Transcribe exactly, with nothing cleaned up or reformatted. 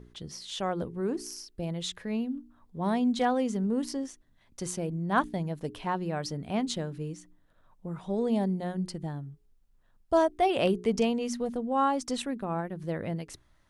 which is Charlotte Russe, Spanish cream, wine jellies and mousses, to say nothing of the caviars and anchovies, were wholly unknown to them. But they ate the dainties with a wise disregard of their inexperience.